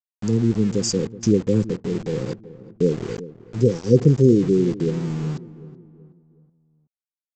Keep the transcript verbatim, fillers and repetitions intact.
not even just uh, geographically, but uh, yeah, I completely agree with you.